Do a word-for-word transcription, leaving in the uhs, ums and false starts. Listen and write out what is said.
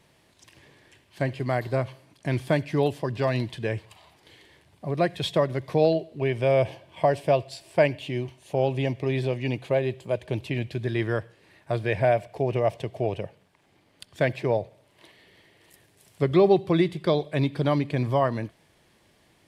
Thank you, Magda, and thank you all for joining today. I would like to start the call with a heartfelt thank you for all the employees of UniCredit that continue to deliver as they have quarter after quarter. Thank you all. The global political and economic environment